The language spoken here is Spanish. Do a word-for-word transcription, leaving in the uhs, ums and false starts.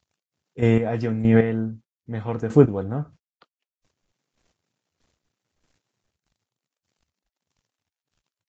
eh, haya un nivel mejor de fútbol, ¿no?